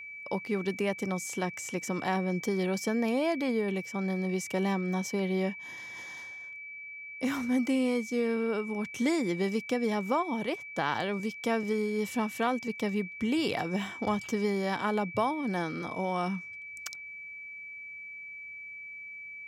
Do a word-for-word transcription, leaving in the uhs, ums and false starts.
och gjorde det till något slags liksom äventyr. Och sen är det ju liksom när vi ska lämna så är det ju ja men det är ju vårt liv, vilka vi har varit där och vilka vi, framförallt vilka vi blev och att vi, alla barnen och